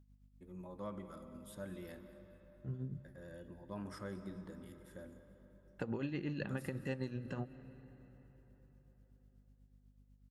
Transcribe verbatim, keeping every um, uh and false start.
الموضوع بيبقى مسلي يعني. مم. آه، الموضوع مشيق جدا يعني فعلا. طب قول لي ايه بس الاماكن تاني اللي انت